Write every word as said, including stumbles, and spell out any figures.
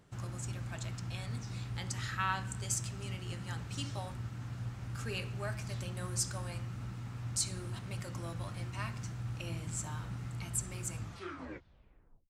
Global Theatre Project in, and to have this community of young people create work that they know is going to make a global impact is um, it's amazing.